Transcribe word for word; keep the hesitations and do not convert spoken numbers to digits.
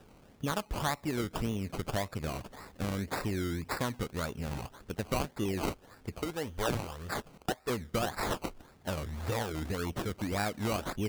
not a popular team to talk about and to trumpet right now, but the fact is, the Cleveland Browns, at their best, are very, very tricky out rush.